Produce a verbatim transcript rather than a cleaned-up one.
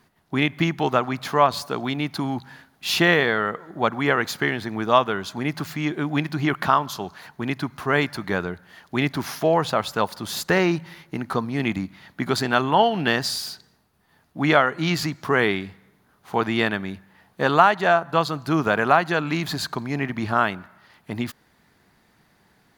We need people that we trust, that we need to share what we are experiencing with others. We need to feel, we need to hear counsel. We need to pray together. We need to force ourselves to stay in community, because in aloneness, we are easy prey for the enemy. Elijah doesn't do that. Elijah leaves his community behind, and he